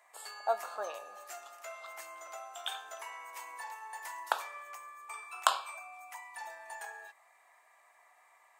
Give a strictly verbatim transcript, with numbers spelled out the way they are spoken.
of cream.